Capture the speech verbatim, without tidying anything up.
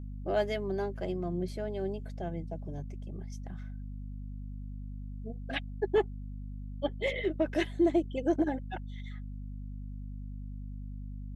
わ、でもなんか今無性にお肉食べたくなってきました。わからないけど、なんか